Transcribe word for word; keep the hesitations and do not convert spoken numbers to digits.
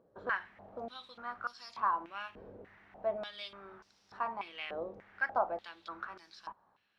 ค่ะคุณพ่อคุณแม่ก็แค่ถามว่าเป็นมะเร็งขั้นไหนแล้วก็ตอบไปตามตรงขั้นนั้นค่ะ